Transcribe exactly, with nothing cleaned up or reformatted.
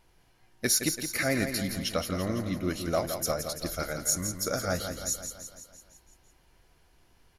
Es gibt keine Tiefenstaffelung, die durch Laufzeitdifferenzen zu erreichen ist.